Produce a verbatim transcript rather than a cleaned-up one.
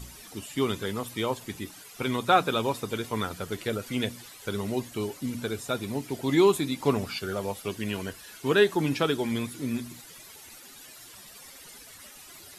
discussione tra i nostri ospiti, prenotate la vostra telefonata, perché alla fine saremo molto interessati, molto curiosi di conoscere la vostra opinione. Vorrei cominciare con un...